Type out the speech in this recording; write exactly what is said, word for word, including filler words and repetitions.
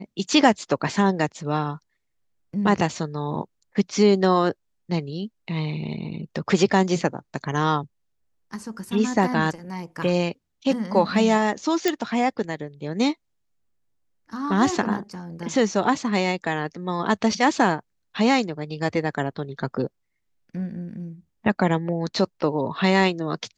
いちがつとかさんがつは、うん。まだその、普通の、何えっと、くじかん時差だったから、あ、そうか、サ時マー差があっタイムじゃないか。て、うん結構うんうん。早、そうすると早くなるんだよね。ああ、まあ朝、早くなっちゃうんだ。そうそう、朝早いから、もう私朝早いのが苦手だからとにかく。うんうんうん。だからもうちょっと早いのはき